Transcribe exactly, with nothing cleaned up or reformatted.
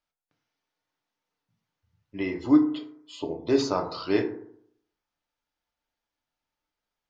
Les voûtes sont décintrées.